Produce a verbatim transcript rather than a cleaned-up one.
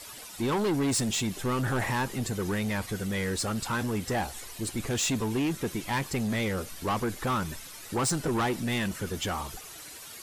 The only reason she'd thrown her hat into the ring after the mayor's untimely death was because she believed that the acting mayor, Robert Gunn, wasn't the right man for the job.